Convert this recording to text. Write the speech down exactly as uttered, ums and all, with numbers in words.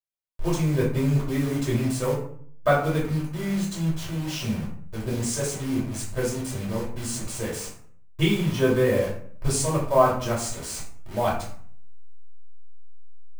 putting the thing clearly to himself, but with a confused intuition of the necessity of his presence and of his success. He, Javert, personified justice, light,